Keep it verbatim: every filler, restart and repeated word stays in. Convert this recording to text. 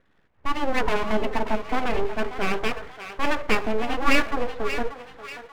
Per il modello di protezione rinforzata sono state individuate le scelte